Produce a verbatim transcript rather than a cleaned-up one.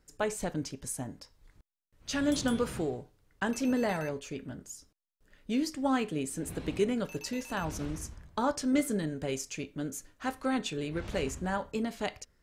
by seventy percent. Challenge number four, anti-malarial treatments. Used widely since the beginning of the two thousands, artemisinin-based treatments have gradually replaced now ineffective